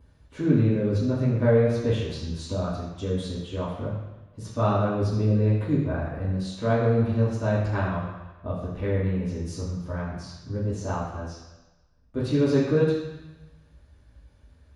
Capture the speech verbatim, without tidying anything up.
Truly there was nothing very auspicious in the start of Joseph Joffre. His father was merely a cooper in the straggling hillside town of the Pyrenees in southern France, Rivesaltas. But he was a good